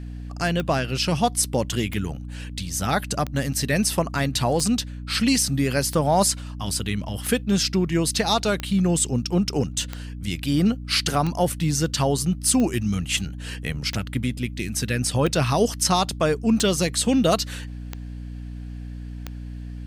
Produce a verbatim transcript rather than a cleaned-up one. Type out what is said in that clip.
Eine bayerische Hotspot-Regelung. Die sagt, ab einer Inzidenz von tausend schließen die Restaurants, außerdem auch Fitnessstudios, Theater, Kinos und, und, und. Wir gehen stramm auf diese tausend zu in München. Im Stadtgebiet liegt die Inzidenz heute hauchzart bei unter sechshundert.